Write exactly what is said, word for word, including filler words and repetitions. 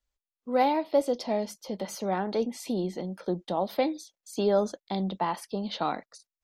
Rare visitors to the surrounding seas include dolphins, seals, and basking sharks.